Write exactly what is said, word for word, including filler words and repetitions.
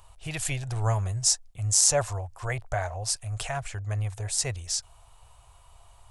He defeated the Romans in several great battles and captured many of their cities.